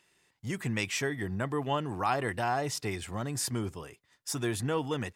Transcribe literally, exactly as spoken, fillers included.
you can make sure your number one ride or die stays running smoothly, so there's no limit